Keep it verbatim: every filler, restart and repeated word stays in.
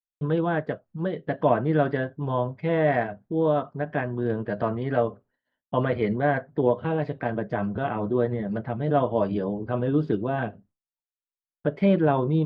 ไม่ว่าจะ ไม่ แต่ก่อนนี่เราจะมองแค่พวกนักการเมือง แต่ตอนนี้เราพอมาเห็นว่า ตัวข้าราชการประจำก็เอาด้วยเนี่ย มันทำให้เราห่อเหี่ยว ทำให้รู้สึกว่า ประเทศเรานี่